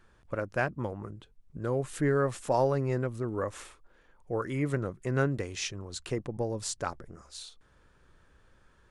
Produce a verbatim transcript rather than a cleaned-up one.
But at that moment, no fear of falling in of the roof or even of inundation was capable of stopping us.